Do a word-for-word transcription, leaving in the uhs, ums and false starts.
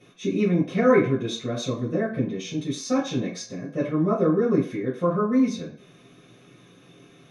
She even carried her distress over their condition to such an extent that her mother really feared for her reason.